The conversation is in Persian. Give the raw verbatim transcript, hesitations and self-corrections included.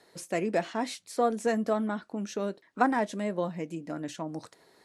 مستری به هشت سال زندان محکوم شد و نجمه واحدی دانش آموخت